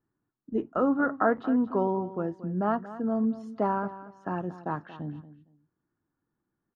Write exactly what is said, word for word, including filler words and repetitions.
The overarching goal was maximum staff satisfaction.